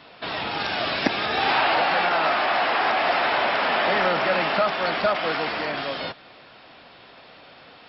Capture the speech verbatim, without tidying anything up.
Taylor's getting tougher and tougher as this game goes on.